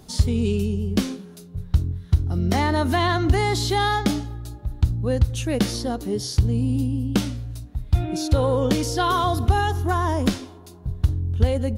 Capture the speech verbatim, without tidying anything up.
A man of ambition with tricks up his sleeve. He stole Esau's birthright, played the